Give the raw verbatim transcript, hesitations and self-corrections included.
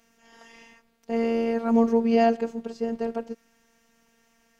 Eh, Ramón Rubial, que fue presidente del partido.